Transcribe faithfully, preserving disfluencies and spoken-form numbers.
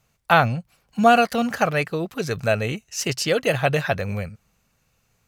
आं माराथन खारनायखौ फोजोबनानै सेथिआव देरहानो हादोंमोन।